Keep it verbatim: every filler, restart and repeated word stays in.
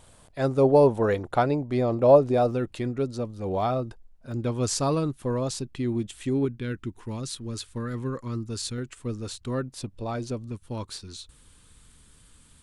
and the wolverine, cunning beyond all the other kindreds of the wild, and of a sullen ferocity which few would dare to cross, was forever on the search for the stored supplies of the foxes.